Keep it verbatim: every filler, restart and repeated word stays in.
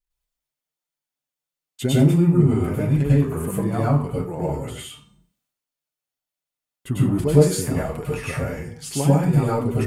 Gently remove any paper from the output rollers. To replace the output tray, slide the output